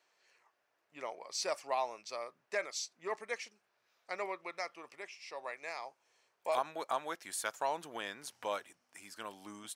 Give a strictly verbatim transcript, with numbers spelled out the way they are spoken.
you know, uh, Seth Rollins. Uh, Dennis, your prediction? I know we're, we're not doing a prediction show right now. But I'm, w I'm with you. Seth Rollins wins, but he's going to lose